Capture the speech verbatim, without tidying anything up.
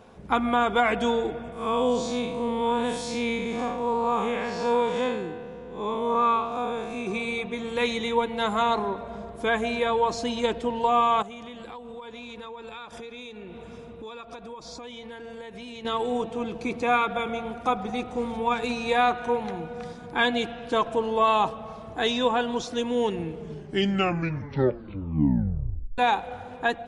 أما بعد، أوصيكم ونفسي بتقوى الله عز وجل ومراقبته بالليل والنهار، فهي وصية الله للأولين والآخرين. ولقد وصينا الذين أوتوا الكتاب من قبلكم وإياكم أن اتقوا الله. أيها المسلمون، إن من تقوى